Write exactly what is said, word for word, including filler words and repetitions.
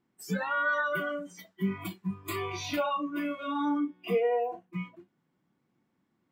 Sure we don't care.